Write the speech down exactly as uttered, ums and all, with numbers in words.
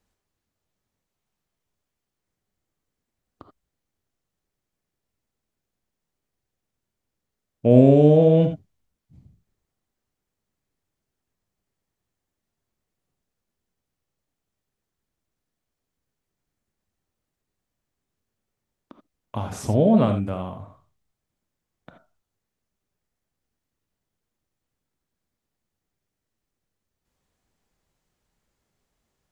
おー、あ、そうなんだ。